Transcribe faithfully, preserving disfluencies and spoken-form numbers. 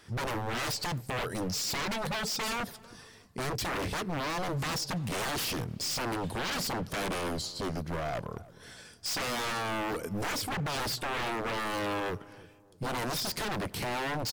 been arrested for inserting herself into a hit-and-run investigation, sending gruesome photos to the driver. So this would be a story where, you know, this is kind of a Karen